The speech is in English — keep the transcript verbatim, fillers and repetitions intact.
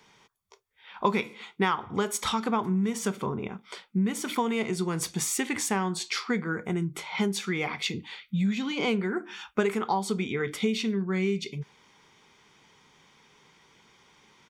Okay, now let's talk about misophonia. Misophonia is when specific sounds trigger an intense reaction, usually anger, but it can also be irritation, rage, and